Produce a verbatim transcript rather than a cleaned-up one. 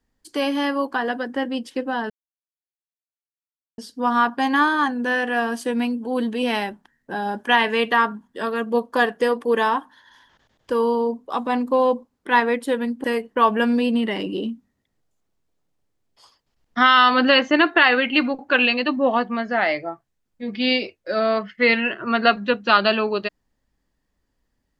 Stay है वो काला पत्थर बीच के पास। वहां पे ना अंदर स्विमिंग पूल भी है, प्राइवेट। आप अगर बुक करते हो पूरा तो अपन को प्राइवेट स्विमिंग पूल प्रॉब्लम भी नहीं रहेगी। हाँ मतलब ऐसे ना प्राइवेटली बुक कर लेंगे तो बहुत मजा आएगा, क्योंकि अ, फिर मतलब जब ज्यादा लोग होते हैं